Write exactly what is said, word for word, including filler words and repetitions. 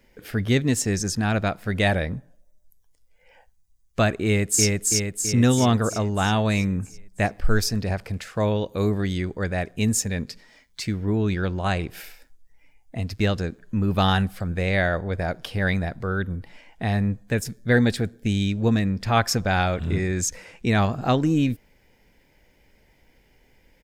forgiveness is is not about forgetting, but it's it's it's, it's no longer it's, allowing it's, it's, that person to have control over you or that incident to rule your life, and to be able to move on from there without carrying that burden. And that's very much what the woman talks about. Mm-hmm. Is, you know, I'll leave